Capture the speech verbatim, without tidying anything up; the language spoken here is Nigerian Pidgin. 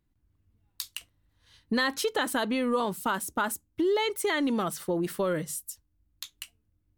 Na cheetah sabi run fast pass plenty animals for we forest.